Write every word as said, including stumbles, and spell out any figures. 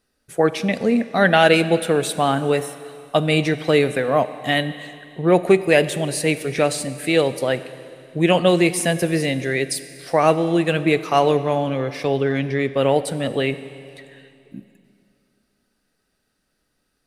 fortunately, are not able to respond with a major play of their own. And real quickly, I just want to say for Justin Fields, like, we don't know the extent of his injury. It's probably going to be a collarbone or a shoulder injury, but ultimately,